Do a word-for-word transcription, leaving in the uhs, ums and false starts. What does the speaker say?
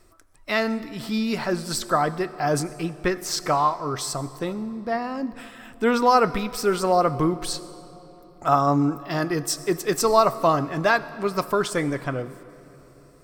And he has described it as an eight-bit ska or something band. There's a lot of beeps, there's a lot of boops, um, and it's it's it's a lot of fun. And that was the first thing that kind of